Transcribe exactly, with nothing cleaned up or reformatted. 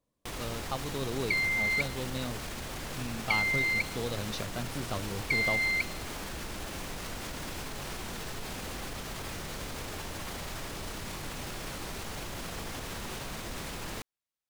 呃差不多的位置哦，虽然说没有嗯把亏损缩得很小，但至少有做到。